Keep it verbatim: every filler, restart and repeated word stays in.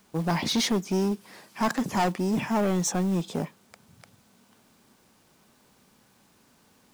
وحشی شدی؟ حق طبیعی هر انسانیه که